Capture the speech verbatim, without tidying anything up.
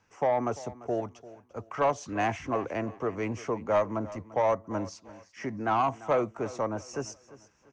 farmer support across national and provincial government departments should now focus on assist,